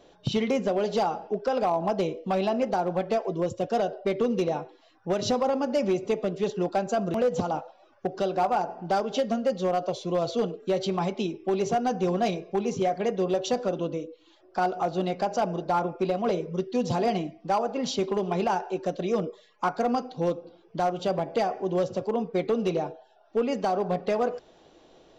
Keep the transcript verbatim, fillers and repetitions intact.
शिर्डी जवळच्या उकल गावामध्ये महिलांनी दारूभट्ट्या उद्ध्वस्त करत पेटून दिल्या। वर्षभरामध्ये वीस ते पंचवीस लोकांचा मृत्यू झाला। उकल गावात दारूचे धंदे जोरात सुरू असून याची माहिती पोलिसांना देऊनही पोलीस याकडे दुर्लक्ष करत होते। काल अजून एकाचा दारू पिल्यामुळे मृत्यू झाल्याने गावातील शेकडो महिला एकत्र येऊन आक्रमक होत दारूच्या भट्ट्या उद्ध्वस्त करून पेटून दिल्या। पोलीस दारू भट्ट्यावर